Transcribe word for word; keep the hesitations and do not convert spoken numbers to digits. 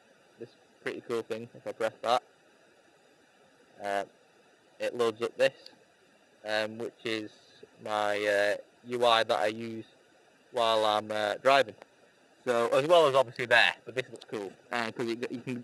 this pretty cool thing. If I press that, uh, it loads up this, um, which is my uh, U I that I use while I'm uh, driving. So, as well as obviously there, but this looks cool because uh, you can